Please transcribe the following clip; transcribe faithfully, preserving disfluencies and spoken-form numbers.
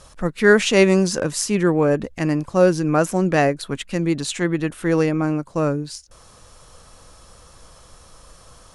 Procure shavings of cedar wood and enclose in muslin bags which can be distributed freely among the clothes.